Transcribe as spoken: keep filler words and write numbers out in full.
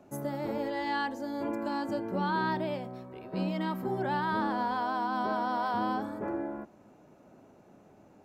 Stele arzând căzătoare, privirea furat.